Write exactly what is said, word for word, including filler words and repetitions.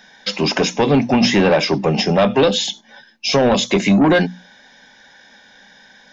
Els costos que es poden considerar subvencionables són els que figuren